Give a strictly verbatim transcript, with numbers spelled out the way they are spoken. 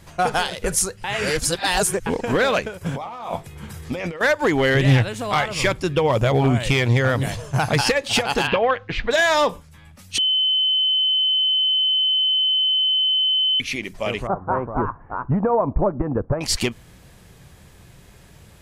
it's it's a mess. Really? Wow. Man, they're everywhere in yeah, here. There's a lot All right, of shut them. the door. That way All we right. can't hear them. Okay. I said shut the door. Spadell! Appreciate it, buddy. No problem. Thank you. You know I'm plugged into Thanksgiving.